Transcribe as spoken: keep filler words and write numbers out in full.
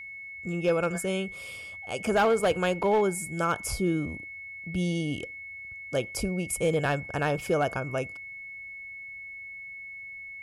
You get what I'm saying? Because I was like, my goal is not to be like two weeks in and I and I feel like I'm like